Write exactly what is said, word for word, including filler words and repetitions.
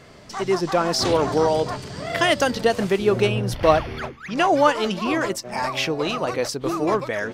It is a dinosaur world, kind of done to death in video games, but you know what? In here, it's actually, like I said before, very